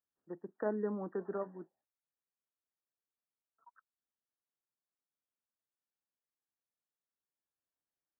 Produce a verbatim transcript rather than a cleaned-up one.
بتتكلم وتضرب وت